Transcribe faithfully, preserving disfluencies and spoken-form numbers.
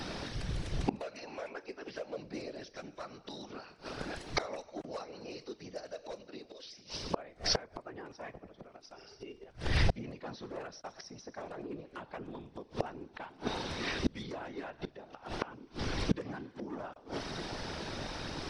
Bagaimana kita bisa membereskan Pantura kalau uangnya itu tidak ada kontribusi? Baik, saya pertanyaan saya kepada saudara saksi. Ini kan saudara saksi sekarang ini akan membebankan biaya di daratan dengan pula